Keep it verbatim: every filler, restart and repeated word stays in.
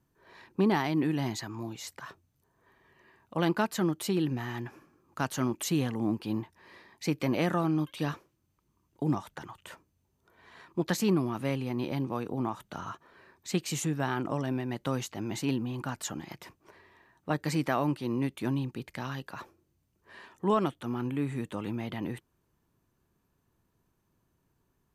Minä en yleensä muista. Olen katsonut silmään, katsonut sieluunkin, sitten eronnut ja unohtanut. Mutta sinua, veljeni, en voi unohtaa, siksi syvään olemme me toistemme silmiin katsoneet, vaikka siitä onkin nyt jo niin pitkä aika. Luonnottoman lyhyt oli meidän yhteyttä.